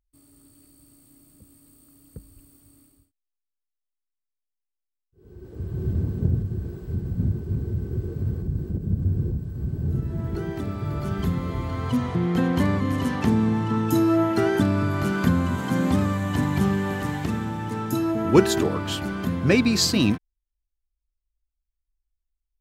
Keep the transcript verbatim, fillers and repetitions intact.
Wood storks may be seen